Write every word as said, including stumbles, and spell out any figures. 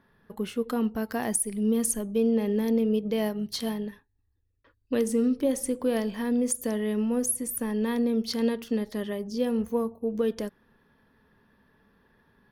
kushuka mpaka asilimia sabini na nane mida ya mchana. Mwezi mpya siku ya Alhamis tarehe mosi saa nane mchana tunatarajia mvua kubwa ita